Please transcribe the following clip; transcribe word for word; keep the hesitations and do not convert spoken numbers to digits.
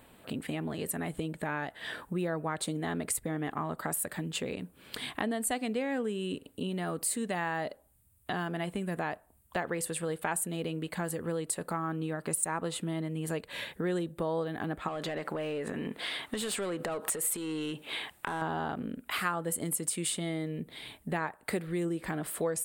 families. And I think that we are watching them experiment all across the country. And then secondarily, you know, to that, um, and I think that that that race was really fascinating because it really took on New York establishment in these like really bold and unapologetic ways. And it was just really dope to see um, how this institution that could really kind of force